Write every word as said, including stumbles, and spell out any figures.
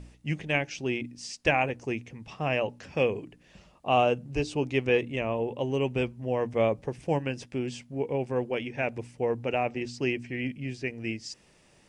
you can actually statically compile code. Uh, this will give it, you know, a little bit more of a performance boost w over what you had before. But obviously, if you're using these